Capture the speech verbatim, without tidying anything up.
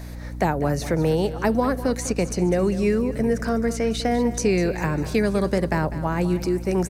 that was for me. I want folks to get to know you in this conversation, to um, hear a little bit about why you do things